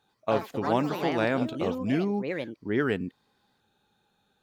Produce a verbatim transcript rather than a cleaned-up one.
of the wonderful land of New Rhyrend.